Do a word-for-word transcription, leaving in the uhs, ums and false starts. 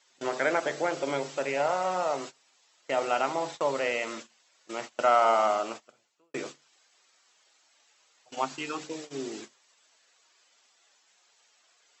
Macarena, te cuento, me gustaría que habláramos sobre nuestra, nuestros estudios. ¿Cómo ha sido tu,